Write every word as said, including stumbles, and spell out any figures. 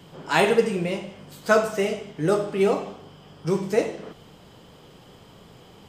आयुर्वेदिक में सबसे लोकप्रिय रूप से